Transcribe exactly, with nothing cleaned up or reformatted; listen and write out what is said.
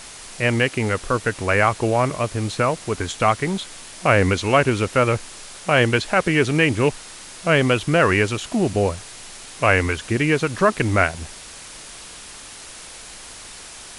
and making a perfect Laocoon of himself with his stockings. I am as light as a feather. I am as happy as an angel. I am as merry as a schoolboy. I am as giddy as a drunken man.